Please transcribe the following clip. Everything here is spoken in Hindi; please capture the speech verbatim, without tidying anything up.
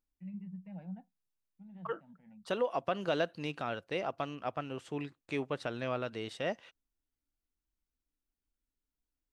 ट्रेनिंग दे सकते हैं भाई उन्हें, क्यों नहीं दे और सकते हम ट्रेनिंग। चलो अपन गलत नहीं करते, अपन अपन उसूल के ऊपर चलने वाला देश है।